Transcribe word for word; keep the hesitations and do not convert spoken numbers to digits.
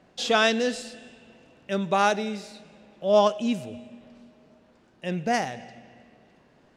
Shyness embodies all evil and bad.